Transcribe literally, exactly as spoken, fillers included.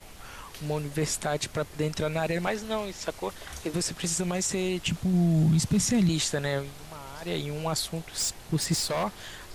uma universidade para poder entrar na área, mas não, sacou? E você precisa mais ser tipo especialista, né, em uma área, em um assunto por si só,